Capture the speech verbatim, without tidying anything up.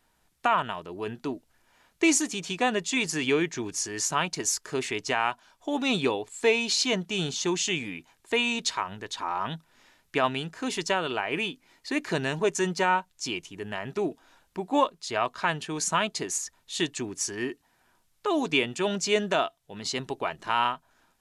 大脑的温度。第四题题干的句子由于主词 scientist 科学家后面有非限定修饰语非常的长，表明科学家的来历，所以可能会增加解题的难度。不过只要看出 scientist 是主词，逗点中间的我们先不管它，